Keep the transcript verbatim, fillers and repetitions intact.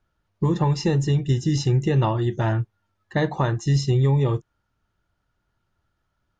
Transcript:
如同现今笔记型电脑一般，该款机型拥有